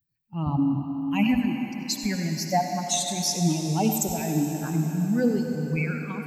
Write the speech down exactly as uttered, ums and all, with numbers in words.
Um, I haven't experienced that much stress in my life that I'm, that I'm really aware of.